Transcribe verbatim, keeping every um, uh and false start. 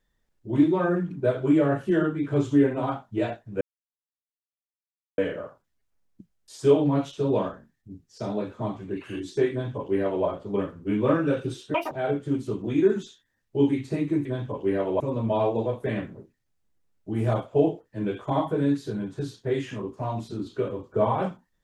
We learned that we are here because we are not yet there. Still much to learn. Sound like a contradictory statement, but we have a lot to learn. We learned that the strict attitudes of leaders will be taken in, but we have a lot on the model of a family. We have hope and the confidence and anticipation of the promises of God